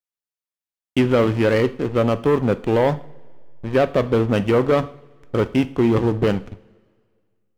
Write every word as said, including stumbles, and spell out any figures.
І за взірець, за натурне тло, взята безнадьога російської глибинки.